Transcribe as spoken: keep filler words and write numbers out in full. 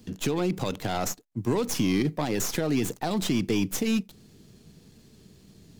Joy podcast, brought to you by Australia's L G B T